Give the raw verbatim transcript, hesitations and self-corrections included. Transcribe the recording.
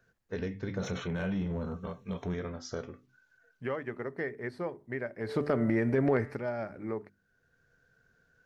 eléctricas al final y bueno, no, no pudieron hacerlo. Yo, yo creo que eso, mira, eso también demuestra lo